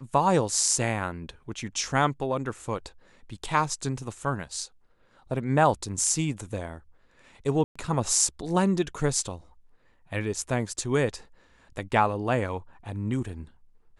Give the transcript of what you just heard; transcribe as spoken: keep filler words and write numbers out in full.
vile sand, which you trample underfoot, be cast into the furnace. Let it melt and seethe there. It will become a splendid crystal, and it is thanks to it that Galileo and Newton